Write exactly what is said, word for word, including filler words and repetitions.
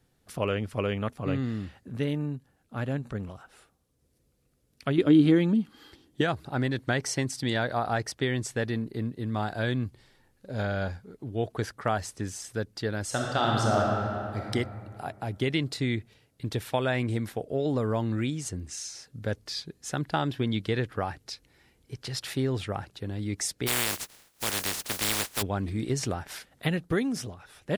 following, following, not following, mm. then I don't bring life. Are you, are you hearing me? Yeah, I mean, it makes sense to me. I, I experienced that in, in, in my own uh, walk with Christ, is that, you know, sometimes I, I get I, I get into into following him for all the wrong reasons. But sometimes when you get it right, it just feels right. You know, you experience what it is to be with the one who is life. And it brings life. That